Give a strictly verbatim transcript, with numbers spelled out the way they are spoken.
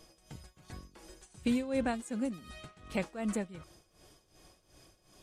비오의 방송은 객관적인